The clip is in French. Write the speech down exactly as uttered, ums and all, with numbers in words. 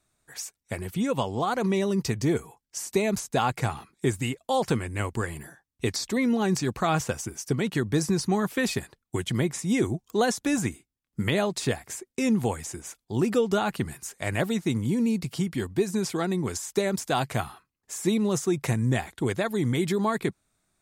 And if you have a lot of mailing to do, Stamps dot com is the ultimate no-brainer. It streamlines your processes to make your business more efficient, which makes you less busy. Mail checks, invoices, legal documents, and everything you need to keep your business running with Stamps dot com. Seamlessly connect with every major market.